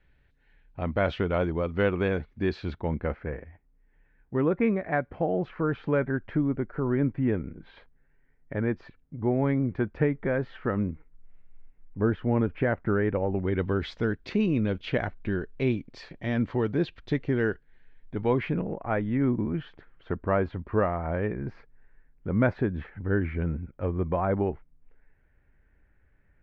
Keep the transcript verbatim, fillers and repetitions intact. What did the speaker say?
Ambassador Adi Valverde, this is Con Café. We're looking at Paul's first letter to the Corinthians, and it's going to take us from verse one of chapter eight all the way to verse thirteen of chapter eight. And for this particular devotional, I used, surprise, surprise, the Message version of the Bible.